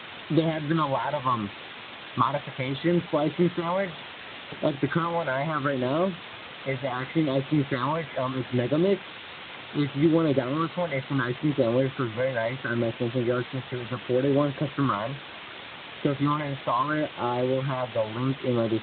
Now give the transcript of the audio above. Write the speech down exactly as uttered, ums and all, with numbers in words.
there have been a lot of um modifications for ice cream sandwich. Like the current one I have right now is the ice cream ice cream sandwich. Um, it's Mega Mix. If you want to download this one, it's an ice cream sandwich, so it's very nice. I'm at Samsung Galaxy two. It's a four day one custom run. So if you want to install it, I will have the link in my description.